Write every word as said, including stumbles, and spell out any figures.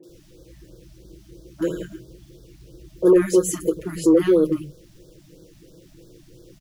uh, a narcissistic personality.